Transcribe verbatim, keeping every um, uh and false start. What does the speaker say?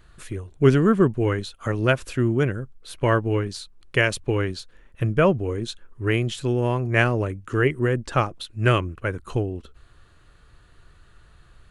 field, where the river buoys are left through winter. Spar buoys, gas buoys, and bell buoys ranged along now like great red tops numbed by the cold.